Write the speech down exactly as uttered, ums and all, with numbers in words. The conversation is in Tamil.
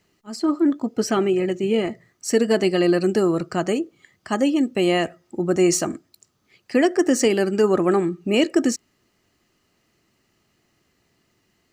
அசோகன் குப்புசாமி எழுதிய சிறுகதைகளிலிருந்து ஒரு கதை. கதையின் பெயர் உபதேசம். கிழக்கு திசையிலிருந்து ஒருவனும் மேற்கு திசை